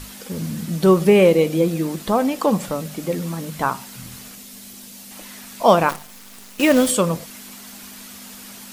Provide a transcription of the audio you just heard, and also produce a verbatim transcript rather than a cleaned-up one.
dovere di aiuto nei confronti dell'umanità. Ora, io non sono